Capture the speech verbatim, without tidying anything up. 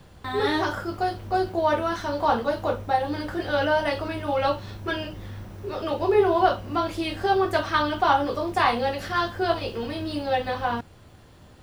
ค่ะคือก็ก็กลัวด้วยครั้งก่อนก็กดไปแล้วมันขึ้นเออร์เลอร์อะไรก็ไม่รู้แล้วมันหนูก็ไม่รู้ว่าแบบบางทีเครื่องมันจะพังหรือเปล่าแล้วหนูต้องจ่ายเงินค่าเครื่องอีกหนูไม่มีเงินนะคะ